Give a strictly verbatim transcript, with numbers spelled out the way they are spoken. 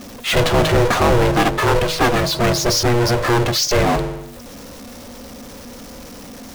She told him calmly that a pound of feathers weighs the same as a pound of steel.